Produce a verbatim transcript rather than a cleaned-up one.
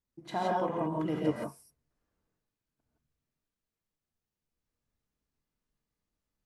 Echada por completo.